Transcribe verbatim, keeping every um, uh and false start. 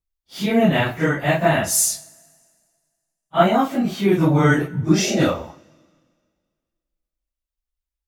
Hereinafter F S. I often hear the word Bushido.